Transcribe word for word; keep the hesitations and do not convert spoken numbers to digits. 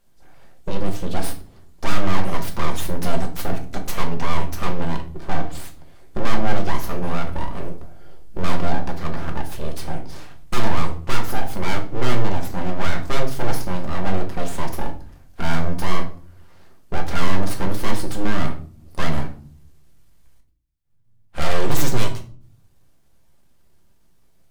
Even if you just download HubSpot and do it for the ten day, ten minute quotes, you might really get something out of it, and maybe it'll become a habit for you too. Anyway, that's it for now. Nine minutes nearly. Wow, thanks for listening. I really appreciate it. And uh, we'll carry on this conversation tomorrow. Bye now. Hey, this is Nick.